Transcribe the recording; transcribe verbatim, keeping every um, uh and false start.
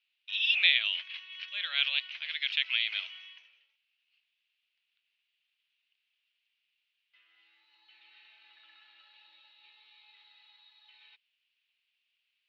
Email. Later, Adelie. I gotta go check my email.